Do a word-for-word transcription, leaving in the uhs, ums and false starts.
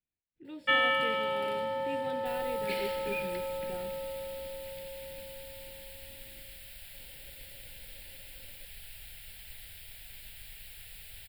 Lo so, tesoro, devo andare dall'estetista.